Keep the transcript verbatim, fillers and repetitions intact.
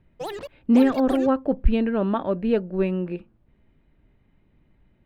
Ne orwako piendno ma odhi e gweng'gi.